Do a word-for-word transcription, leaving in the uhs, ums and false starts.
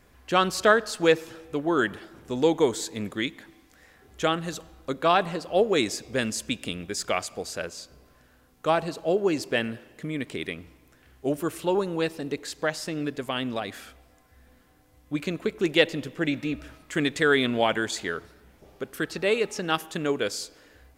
John starts with the word, the logos in Greek. John has, God has always been speaking, this gospel says. God has always been communicating, overflowing with and expressing the divine life. We can quickly get into pretty deep Trinitarian waters here, but for today it's enough to notice